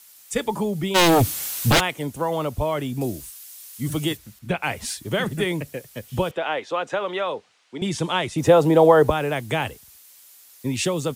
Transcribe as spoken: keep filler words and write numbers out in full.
typical being black and throwing a party move. You forget the ice. If everything but the ice. So I tell him, yo, we need some ice. He tells me, don't worry about it. I got it. And he shows up